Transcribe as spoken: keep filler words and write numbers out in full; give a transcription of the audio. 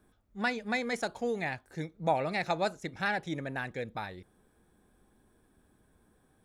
ไม่ไม่ไม่สักครู่ไงคือบอกแล้วไงครับว่าสิบห้านาทีเนี่ยมันนานเกินไป